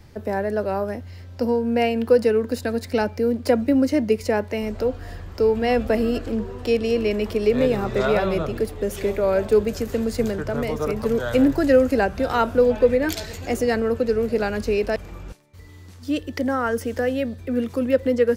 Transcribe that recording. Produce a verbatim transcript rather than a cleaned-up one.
प्यारे लगाव है, तो मैं इनको ज़रूर कुछ ना कुछ खिलाती हूँ। जब भी मुझे दिख जाते हैं तो तो मैं वही इनके लिए लेने के लिए मैं यहाँ पे भी आ गई थी। कुछ बिस्किट और जो भी चीज़ें मुझे मिलता मैं ऐसे ज़रूर इनको ज़रूर खिलाती हूँ। आप लोगों को भी ना ऐसे जानवरों को ज़रूर खिलाना चाहिए था। ये इतना आलसी था, ये बिल्कुल भी अपनी जगह